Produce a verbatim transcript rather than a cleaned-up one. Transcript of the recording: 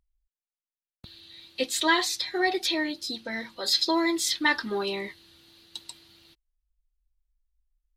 Its last hereditary keeper was Florence MacMoyer.